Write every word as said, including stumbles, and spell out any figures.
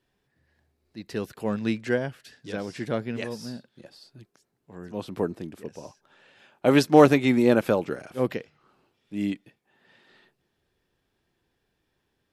The Tilth Corn League draft? Is yes. that what you're talking yes. about, Matt? Yes. Or the most important thing to football. Yes. I was more thinking the N F L draft. Okay. The